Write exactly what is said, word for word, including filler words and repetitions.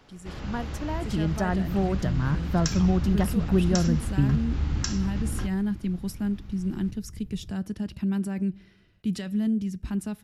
Mae'r teledu yn dal i fod yma fel fy mod i'n gallu gwylio rygbi. Ein halbes Jahr nachdem Russland diesen Angriffskrieg gestartet hat, kann man sagen, die Javelin, diese Panzer